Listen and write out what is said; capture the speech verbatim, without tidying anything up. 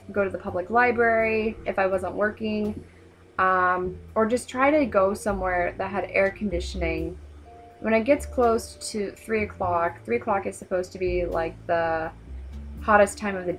go to the public library if I wasn't working, um, or just try to go somewhere that had air conditioning. When it gets close to three o'clock, three o'clock is supposed to be like the hottest time of the